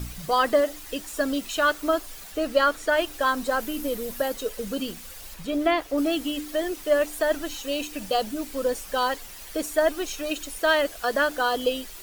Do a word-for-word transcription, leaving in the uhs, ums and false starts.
border इक समीक्षात्मक ते व्यावसायिक कामयाबी दे रूपै च उब्भरी, जि'न्नै उ'नें गी फिल्मफेयर सर्वश्रेश्ठ डेब्यू पुरस्कार ते सर्वश्रेश्ठ सहायक अदाकार लेई